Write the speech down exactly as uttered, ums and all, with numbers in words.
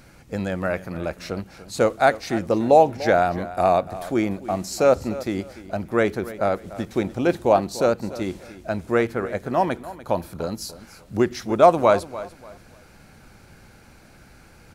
in the American election. So actually the logjam uh, between uncertainty and greater, uh, between political uncertainty and greater economic confidence, which would otherwise